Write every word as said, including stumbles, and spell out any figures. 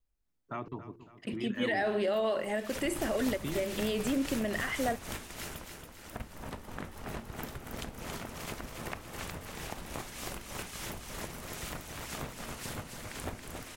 بتاعته كبير كبير قوي. قوي، اه انا كنت لسه هقول لك في يعني هي دي يمكن من احلى.